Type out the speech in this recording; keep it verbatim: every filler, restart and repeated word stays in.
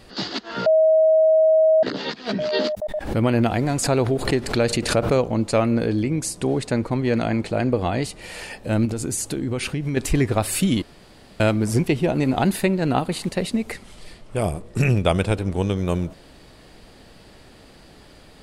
Wenn man in der Eingangshalle hochgeht, gleich die Treppe und dann links durch, dann kommen wir in einen kleinen Bereich. Das ist überschrieben mit Telegrafie. Sind wir hier an den Anfängen der Nachrichtentechnik? Ja, damit hat im Grunde genommen